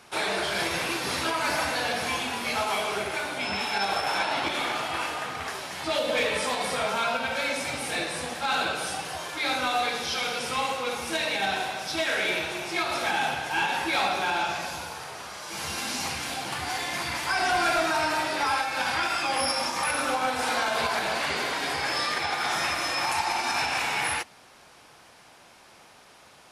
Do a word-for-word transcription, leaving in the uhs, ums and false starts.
Tall bits also have an amazing sense of balance. We are now going to show this off with Xenia, Cherry, Tiotka and Piotr. I know I don't like the hands-on and the words about the